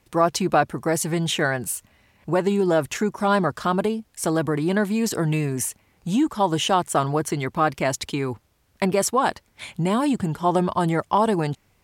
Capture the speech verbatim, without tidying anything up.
Brought to you by Progressive Insurance. Whether you love true crime or comedy, celebrity interviews or news, you call the shots on what's in your podcast queue. And guess what? Now you can call them on your auto insurance.